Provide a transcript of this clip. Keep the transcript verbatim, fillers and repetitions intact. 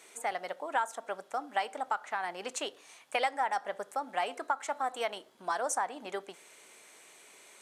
ఆదేశాల మేరకు రాష్ట్ర ప్రభుత్వం రైతుల పక్షాన నిలిచి తెలంగాణ ప్రభుత్వం రైతు పక్షపాతి అని మరోసారి నిరూపి